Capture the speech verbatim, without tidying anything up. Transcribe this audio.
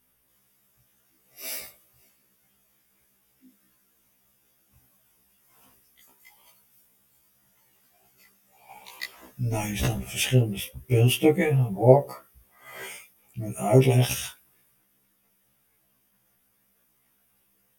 Nou, hier staan verschillende speelstukken, een blok met uitleg.